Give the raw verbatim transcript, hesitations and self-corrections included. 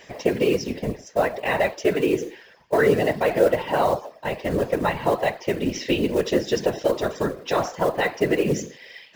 activities. You can select add activities, or even if I go to health, I can look at my health activities feed, which is just a filter for just health activities.